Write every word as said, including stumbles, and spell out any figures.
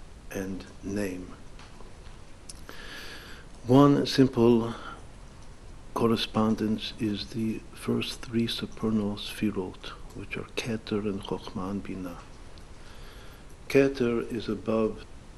and name. One simple correspondence is the first three supernal sfirot, which are Keter and Chokhmah and Binah. Keter is above